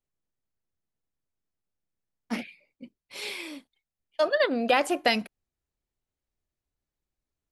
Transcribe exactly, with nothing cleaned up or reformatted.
Sanırım gerçekten